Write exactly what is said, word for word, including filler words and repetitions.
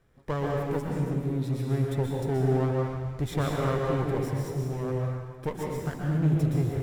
Dave doesn't even use his route to uh, dish out the I P addresses. He uh, gets it back. We need to do